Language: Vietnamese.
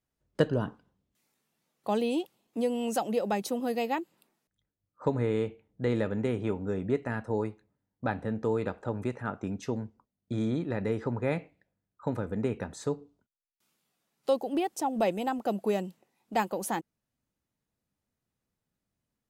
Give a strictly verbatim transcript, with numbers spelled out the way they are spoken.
tất loạn. Có lý, nhưng giọng điệu bài Trung hơi gay gắt. Không hề, đây là vấn đề hiểu người biết ta thôi. Bản thân tôi đọc thông viết thạo tiếng Trung, ý là đây không ghét, không phải vấn đề cảm xúc. Tôi cũng biết trong bảy mươi năm cầm quyền, Đảng Cộng sản